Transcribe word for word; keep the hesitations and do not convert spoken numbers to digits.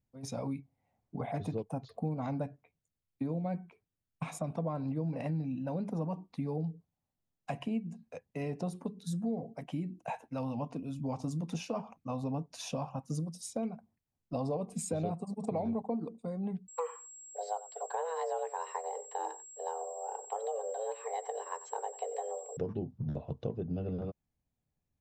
كويسة أوي، وحتّة أنت بالضبط. تكون عندك يومك أحسن طبعًا يوم لإن لو أنت ضبطت يوم أكيد آآ تضبط أسبوع، أكيد هت لو ضبطت الأسبوع هتضبط الشهر، لو ضبطت الشهر هتضبط السَنة، لو ضبطت السَنة بالضبط، هتضبط العمر بالضبط. كلّه، فاهمني؟ بالضبط، وكمان أنا عايز أقول لك على حاجة، أنت لو برضه من ضمن الحاجات اللي هتساعدك جدًا و برضه باحطها في دماغي إن أنا